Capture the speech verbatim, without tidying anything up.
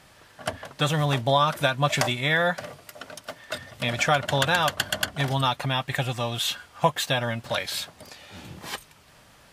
Doesn't really block that much of the air, and if you try to pull it out, it will not come out because of those hooks that are in place.